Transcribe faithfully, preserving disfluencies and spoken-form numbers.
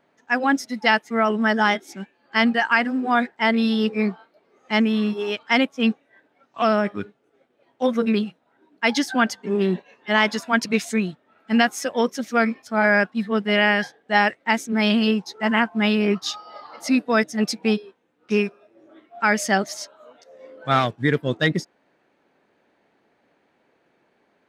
I want to do that for all of my life, and I don't want any, any, anything uh, over me. I just want to be me, and I just want to be free. And that's also for for people that are, that as my age, that have my age. It's important to be, be ourselves. Wow, beautiful. Thank you.